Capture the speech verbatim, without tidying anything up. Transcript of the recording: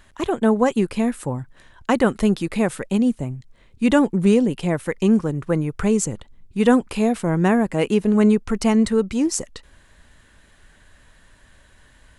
I don't know what you care for. I don't think you care for anything. You don't really care for England when you praise it. You don't care for America even when you pretend to abuse it.